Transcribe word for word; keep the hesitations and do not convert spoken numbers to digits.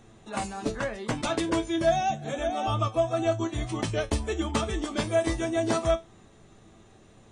Tadi musile, ele mama kongo nye budi kute, binyuma binyume ngari jonya nyabo.